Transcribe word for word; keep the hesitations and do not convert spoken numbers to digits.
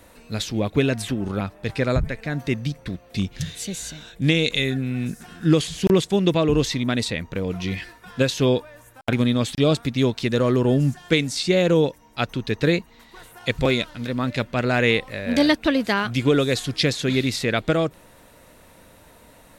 la sua, quella azzurra, perché era l'attaccante di tutti. Sì, sì. Ne, ehm, lo, sullo sfondo Paolo Rossi rimane sempre oggi. Adesso arrivano i nostri ospiti, io chiederò a loro un pensiero a tutte e tre e poi andremo anche a parlare eh, dell'attualità, di quello che è successo ieri sera. Però